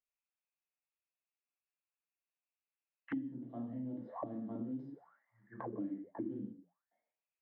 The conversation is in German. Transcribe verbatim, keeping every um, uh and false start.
Wir sind Anhänger des freien Handels und wir dabei gewinnen.